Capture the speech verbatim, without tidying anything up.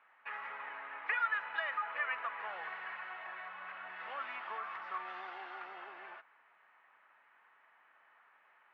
Fill this place, Spirit of God. Holy Ghost, so